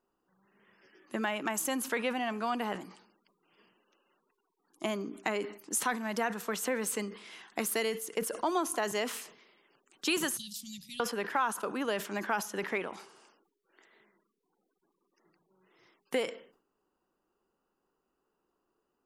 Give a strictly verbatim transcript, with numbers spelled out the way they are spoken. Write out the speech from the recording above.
That my, my sin's forgiven and I'm going to heaven. And I was talking to my dad before service, and I said, it's it's almost as if Jesus lives from the cradle to the cross, but we live from the cross to the cradle. That